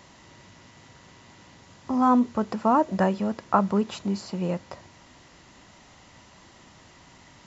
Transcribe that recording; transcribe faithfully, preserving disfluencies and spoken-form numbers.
лампа два дает обычный свет